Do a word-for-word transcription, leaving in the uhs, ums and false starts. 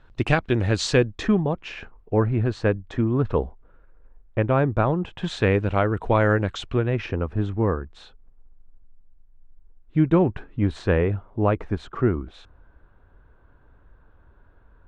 The captain has said too much, or he has said too little, and I am bound to say that I require an explanation of his words. You don't, you say, like this cruise.